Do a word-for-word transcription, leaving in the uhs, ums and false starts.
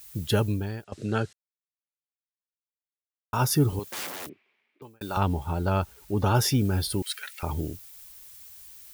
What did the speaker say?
जब मैं अपना कासिर होता हूँ तो मैं लामुहाला उदासी महसूस करता हूँ।